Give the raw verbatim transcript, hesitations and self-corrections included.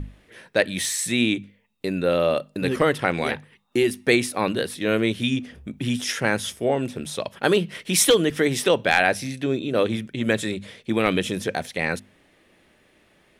that you see in the in the, the current timeline yeah. is based on this. You know what I mean? He he transformed himself. I mean, he's still Nick Fury. He's still a badass. He's doing, you know, he's, he mentioned he, he went on missions to Afghanistan.